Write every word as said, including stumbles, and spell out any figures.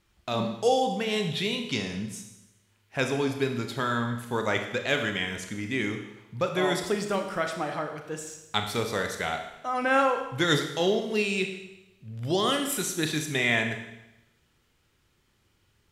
Um, Old Man Jenkins has always been the term for like the everyman of Scooby-Doo. But there oh, is... Please don't crush my heart with this. I'm so sorry, Scott. Oh, no. There's only one suspicious man